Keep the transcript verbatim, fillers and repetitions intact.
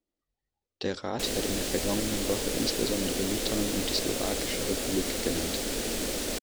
Der Rat hat in der vergangenen Woche insbesondere Litauen und die Slowakische Republik genannt.